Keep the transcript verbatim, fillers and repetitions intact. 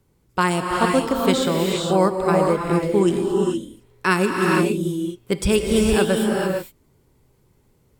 by a public official or private employee, that is, the taking of a